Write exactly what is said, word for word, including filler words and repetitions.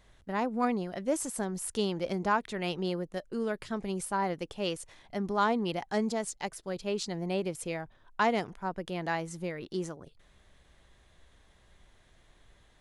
But I warn you, if this is some scheme to indoctrinate me with the Uller Company side of the case and blind me to unjust exploitation of the natives here, I don't propagandize very easily.